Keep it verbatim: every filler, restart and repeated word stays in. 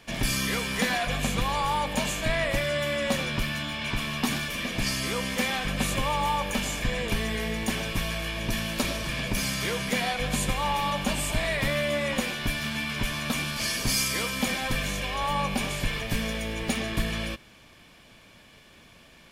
Eu quero só você. Eu quero só você. Eu quero só você. Eu quero só você.